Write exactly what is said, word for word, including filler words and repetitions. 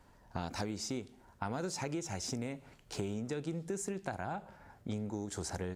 아, 다윗이 아마도 자기 자신의 개인적인 뜻을 따라 인구 조사를